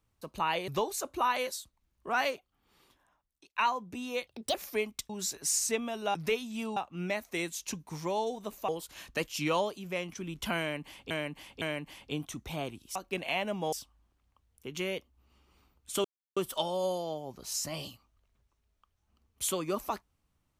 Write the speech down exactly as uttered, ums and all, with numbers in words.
suppliers, those suppliers, right? Albeit different, use similar, they use methods to grow the fowls that you'll eventually turn, turn, turn into patties. Fucking animals, legit. So it's all the same. So you're fucking